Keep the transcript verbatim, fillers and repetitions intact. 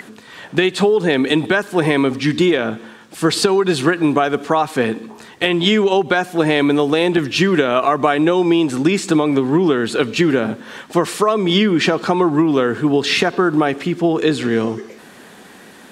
They told him, in Bethlehem of Judea, for so it is written by the prophet, and you, O Bethlehem, in the land of Judah, are by no means least among the rulers of Judah, for from you shall come a ruler who will shepherd my people Israel.